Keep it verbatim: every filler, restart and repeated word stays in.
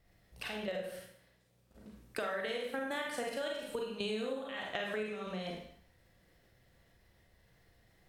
kind of guarded from that, because I feel like if we knew at every moment